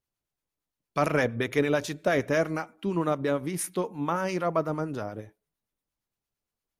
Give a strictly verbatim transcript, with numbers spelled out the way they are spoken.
Parrebbe che nella città eterna tu non abbia visto mai roba da mangiare.